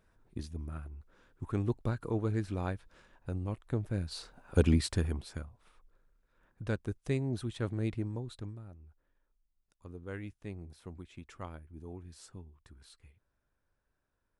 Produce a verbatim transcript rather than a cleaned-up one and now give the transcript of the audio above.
is the man who can look back over his life and not confess, at least to himself, that the things which have made him most a man are the very things from which he tried with all his soul to escape.